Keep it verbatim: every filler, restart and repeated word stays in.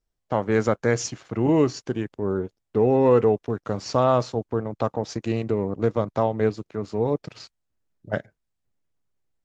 talvez até se frustre por dor ou por cansaço ou por não estar conseguindo levantar o mesmo que os outros. É,